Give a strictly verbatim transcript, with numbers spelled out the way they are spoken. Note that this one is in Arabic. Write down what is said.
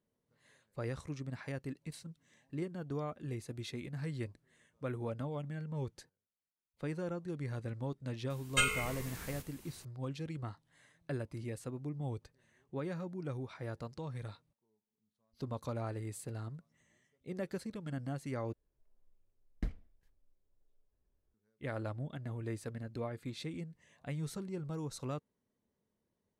فيخرج من حياة الإثم، لأن الدعاء ليس بشيء هين، بل هو نوع من الموت. فإذا رضي بهذا الموت نجاه الله تعالى من حياة الإثم والجريمة التي هي سبب الموت، ويهب له حياة طاهرة. ثم قال عليه السلام: إن كثير من الناس يعود. اعلموا أنه ليس من الدعاء في شيء أن يصلي المرء صلاة